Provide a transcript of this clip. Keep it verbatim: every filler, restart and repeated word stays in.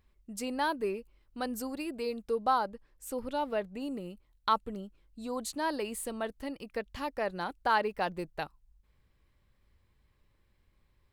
ਜਿਨ੍ਹਾਂ ਦੇ ਮਨਜ਼ੂਰੀ ਦੇਣ ਤੋਂ ਬਾਅਦ ਸੁਹਰਾਵਰਦੀ ਨੇ ਆਪਣੀ ਯੋਜਨਾ ਲਈ ਸਮਰਥਨ ਇਕੱਠਾ ਕਰਨਾ ਤਾਰੇ ਕਰ ਦਿੱਤਾ।